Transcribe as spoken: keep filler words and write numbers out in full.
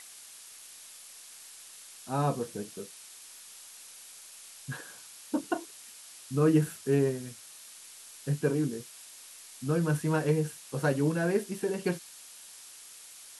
Ah, perfecto. No, y es, eh, es terrible. No, y más encima es, o sea, yo una vez hice el ejercicio